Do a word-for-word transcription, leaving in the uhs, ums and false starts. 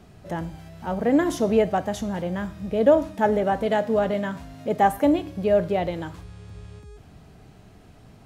Aurrena Sobiet Batasunarena, gero Talde Bateratuarena eta azkenik Georgiarena.